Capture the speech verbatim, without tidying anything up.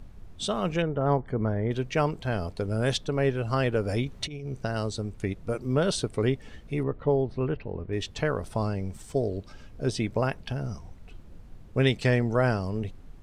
Sergeant Alcamaid jumped out at an estimated height of eighteen thousand feet, but mercifully he recalled little of his terrifying fall as he blacked out. When he came round,